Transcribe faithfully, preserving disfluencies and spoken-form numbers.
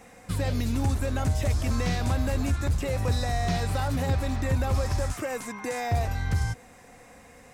Send me news and I'm checking them underneath the table as I'm having dinner with the president.